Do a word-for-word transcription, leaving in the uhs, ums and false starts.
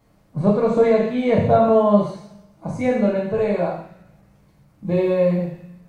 Nosotros hoy aquí estamos haciendo la entrega de